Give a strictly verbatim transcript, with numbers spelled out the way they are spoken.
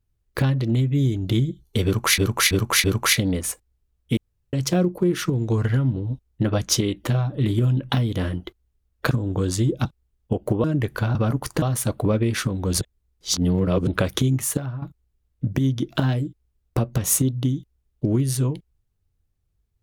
kandi n'ebindi ebirikushemeza. Birakyari kweshongoreramu nibakyeta Lion Island karongozi okubandika barikutaasa kuba beshongoza kinyura nka King Saha, Big I, Papa Sidi, Weasel